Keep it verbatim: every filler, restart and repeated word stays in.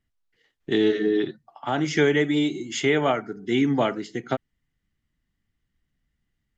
Ee, Hani şöyle bir şey vardır, deyim vardır işte